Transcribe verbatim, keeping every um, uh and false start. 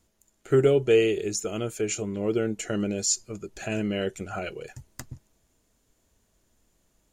Prudhoe Bay is the unofficial northern terminus of the Pan American Highway.